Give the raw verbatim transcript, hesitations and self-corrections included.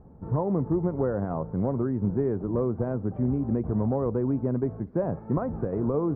Home Improvement Warehouse, and one of the reasons is that Lowe's has what you need to make your Memorial Day weekend a big success. You might say Lowe's